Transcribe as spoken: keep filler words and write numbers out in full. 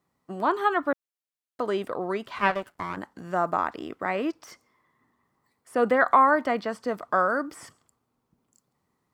one hundred percent believe wreak havoc on the body, right? So there are digestive herbs